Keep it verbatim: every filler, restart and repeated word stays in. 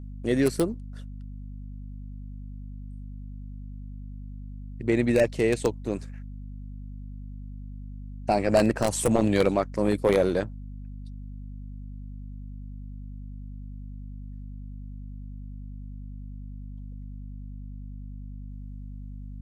Ne diyorsun? Beni bir daha K'ye soktun. Kanka ben de Kastamonu diyorum. Aklıma ilk o geldi.